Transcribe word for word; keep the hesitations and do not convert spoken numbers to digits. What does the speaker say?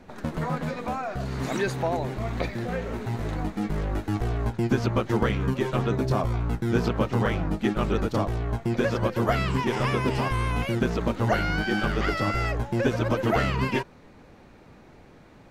I'm just following. There's a bunch of rain, get under the top. There's a bunch of rain, get under the top. There's a bunch of rain, get under the top. There's a bunch of rain, get under the top. There's a bunch of rain, get